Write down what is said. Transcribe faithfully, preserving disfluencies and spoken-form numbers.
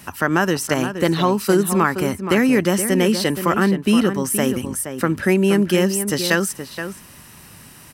For Mother's Day, Mother's then Whole Foods, Whole Market. Foods Market. They're your destination, They're your destination for unbeatable, for unbeatable savings. savings. From premium, premium gifts, gifts to shows. To shows